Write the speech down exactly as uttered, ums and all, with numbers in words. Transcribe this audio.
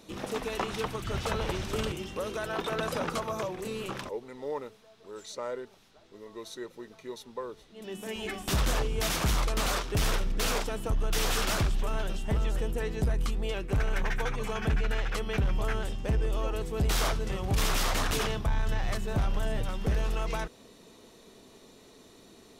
Took that E J for Coachella elite. Bro got umbrellas to cover her weed. Opening morning, we're excited. We're gonna go see if we can kill some birds. Hatred's contagious, I keep me a gun. I'm focused on making that M in a bun. Baby order twenty thousand and one. I'm getting by, I'm not asking how much. I'm better than nobody.